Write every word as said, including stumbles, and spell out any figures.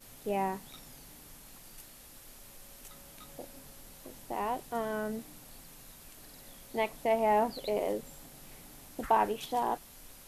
Yeah. So that's that. Um, next I have is the Body Shop